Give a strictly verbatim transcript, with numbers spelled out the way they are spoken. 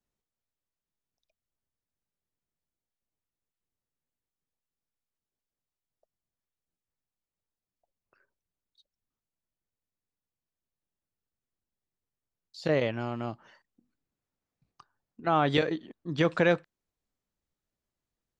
Sí, no, no. No, yo, yo creo